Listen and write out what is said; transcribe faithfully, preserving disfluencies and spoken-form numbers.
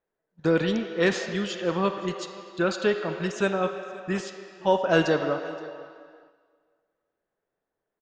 The ring S used above is just a completion of this Hopf algebra.